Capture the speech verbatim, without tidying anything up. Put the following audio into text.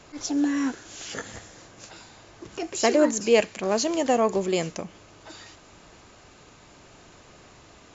салют сбер проложи мне дорогу в ленту